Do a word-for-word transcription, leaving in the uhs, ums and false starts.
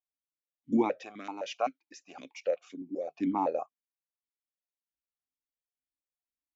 Guatemala-Stadt ist die Hauptstadt von Guatemala.